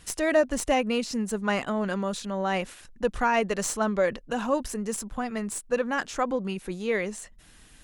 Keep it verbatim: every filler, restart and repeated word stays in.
stirred up the stagnations of my own emotional life, the pride that has slumbered, the hopes and disappointments that have not troubled me for years.